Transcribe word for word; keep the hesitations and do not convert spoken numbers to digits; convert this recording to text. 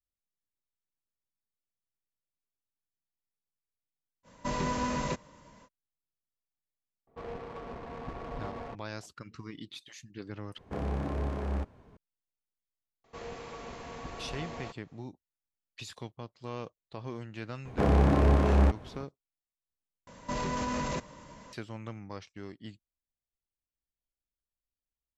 Ya bayağı sıkıntılı iç düşünceleri var. Şey mi peki bu psikopatla daha önceden de başlamış, yoksa sezonda mı başlıyor? İlk